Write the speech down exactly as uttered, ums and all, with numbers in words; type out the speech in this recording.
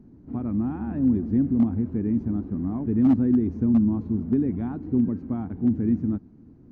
Paraná é um exemplo, uma referência nacional. Teremos a eleição de nossos delegados que vão participar da Conferência Nacional.